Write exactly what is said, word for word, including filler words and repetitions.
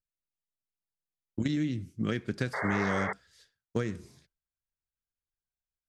Oui, oui, oui, peut-être, mais euh, oui,